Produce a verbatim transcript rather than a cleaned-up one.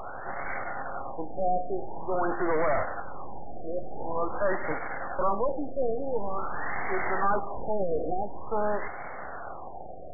The path is going to the left. It's rotation. What I'm looking for here is a nice curve. Nice curve.